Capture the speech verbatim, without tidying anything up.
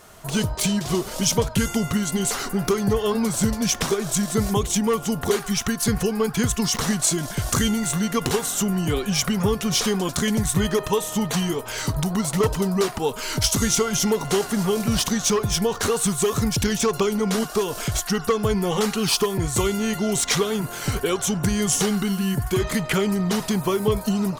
Objektive, ich mach Ghetto-Business und deine Arme sind nicht breit, sie sind maximal so breit wie Spätzchen von mein Testo-Spritzchen. Trainingsliga passt zu mir, ich bin Hantelstämmer, Trainingsliga passt zu dir. Du bist Lappenrapper, Stricher, ich mach Waffenhandel, Stricher, ich mach krasse Sachen, Stricher deine Mutter, strippt an meiner Hantelstange, sein Ego ist klein, er zu B ist unbeliebt, der kriegt keine Noten, weil man ihn im